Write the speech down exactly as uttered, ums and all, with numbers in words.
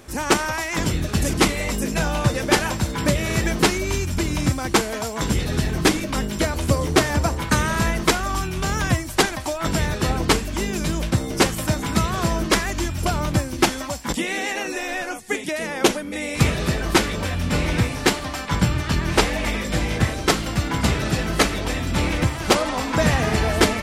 Time to get to know you better. Baby, please be my girl. Be my girl forever. I don't mind spending forever with you. Just as long as you promise you will get a little freaky with me.